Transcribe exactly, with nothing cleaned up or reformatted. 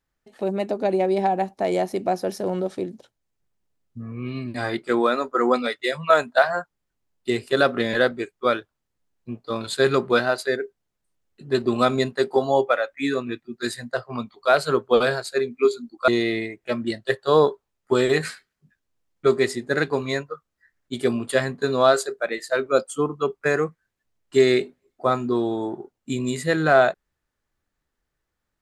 Después me tocaría viajar hasta allá si paso el segundo filtro. Mm, ay, qué bueno, pero bueno, ahí tienes una ventaja que es que la primera es virtual. Entonces lo puedes hacer desde un ambiente cómodo para ti, donde tú te sientas como en tu casa, lo puedes hacer incluso en tu casa, eh, que ambientes todo, pues lo que sí te recomiendo y que mucha gente no hace, parece algo absurdo, pero que cuando inicies la,